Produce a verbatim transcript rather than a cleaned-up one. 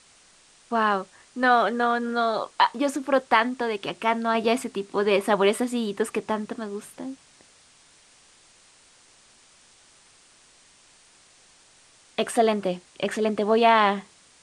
Wow, no, no, no. Ah, yo sufro tanto de que acá no haya ese tipo de sabores aciditos que tanto me gustan. Excelente, excelente. Voy a